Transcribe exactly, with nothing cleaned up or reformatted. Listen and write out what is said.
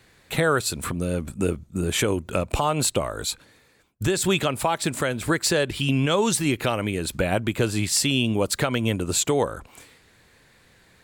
Harrison from the, the, the show uh, Pawn Stars. This week on Fox and Friends, Rick said he knows the economy is bad because he's seeing what's coming into the store.